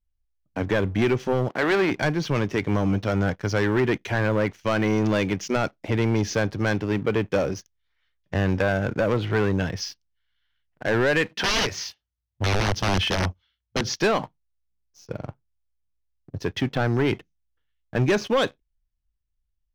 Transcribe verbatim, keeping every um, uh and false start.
I've got a beautiful, I really, I just want to take a moment on that because I read it kind of like funny, like it's not hitting me sentimentally, but it does. And uh, that was really nice. I read it twice. Well, that's on the show. But still, it's, uh, it's a two-time read. And guess what?